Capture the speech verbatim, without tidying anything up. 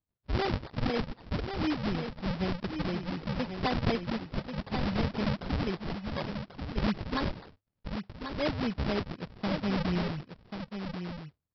Every place is something new, something new.